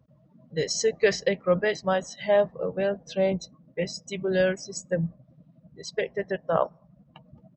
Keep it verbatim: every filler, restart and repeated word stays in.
The circus acrobats must have a well-trained vestibular system, the spectator thought.